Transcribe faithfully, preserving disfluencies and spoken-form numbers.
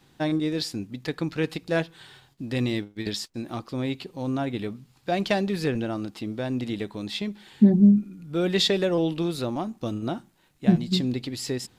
sen gelirsin. Bir takım pratikler deneyebilirsin. Aklıma ilk onlar geliyor. Ben kendi üzerimden anlatayım. Ben diliyle konuşayım. Hı hı. Böyle şeyler olduğu zaman bana, Hı yani hı. içimdeki bir ses